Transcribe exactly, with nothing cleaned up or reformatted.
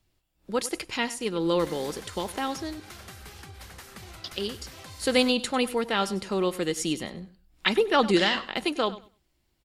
What's the capacity of the lower bowl? Is it twelve thousand? Eight? So they need twenty-four thousand total for the season. I think they'll do that. I think they'll